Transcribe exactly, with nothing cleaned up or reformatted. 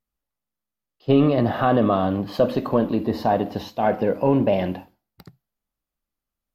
King and Hanuman subsequently decided to start their own band.